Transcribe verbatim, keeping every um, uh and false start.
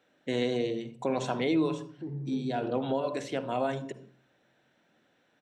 eh, con los amigos Ujú. y había un modo que se llamaba